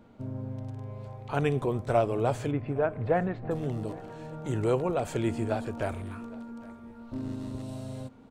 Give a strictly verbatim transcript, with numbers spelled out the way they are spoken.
Han encontrado la felicidad ya en este mundo y luego la felicidad eterna.